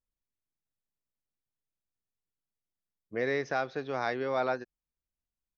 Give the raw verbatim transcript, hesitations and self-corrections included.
मेरे हिसाब से जो हाईवे वाला